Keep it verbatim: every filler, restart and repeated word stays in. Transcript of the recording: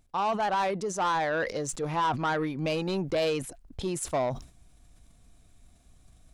All that I desire is to have my remaining days peaceful.